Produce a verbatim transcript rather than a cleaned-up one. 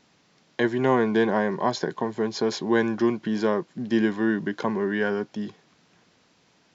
every now and then I am asked at conferences when drone pizza delivery will become A reality